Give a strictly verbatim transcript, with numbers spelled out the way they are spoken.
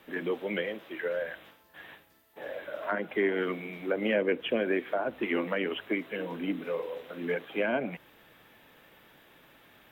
dei documenti, cioè eh, anche la mia versione dei fatti che ormai ho scritto in un libro da diversi anni.